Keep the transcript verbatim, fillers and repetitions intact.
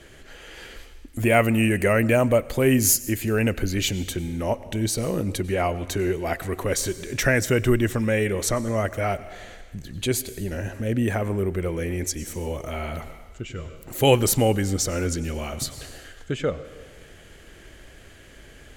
the avenue you're going down, but please, if you're in a position to not do so and to be able to like request it transferred to a different meet or something like that, just, you know, maybe have a little bit of leniency for uh, for sure for the small business owners in your lives. For sure.